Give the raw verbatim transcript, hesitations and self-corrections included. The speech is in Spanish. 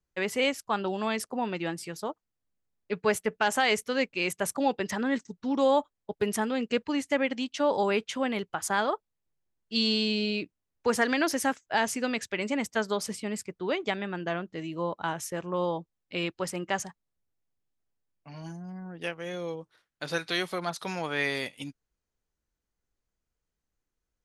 A veces cuando uno es como medio ansioso, eh, pues te pasa esto de que estás como pensando en el futuro o pensando en qué pudiste haber dicho o hecho en el pasado y pues al menos esa f- ha sido mi experiencia en estas dos sesiones que tuve. Ya me mandaron, te digo, a hacerlo eh, pues en casa. Ah, ya veo. O sea, el tuyo fue más como de